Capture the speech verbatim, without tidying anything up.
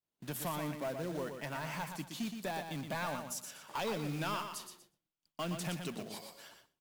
defined by their word, and I have to keep that in balance. I am not untemptable.